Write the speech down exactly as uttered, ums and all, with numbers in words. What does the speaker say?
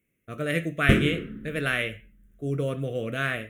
เราก็เลยให้กูไปงี้ไม่เป็นไรกูโดนโมโหได้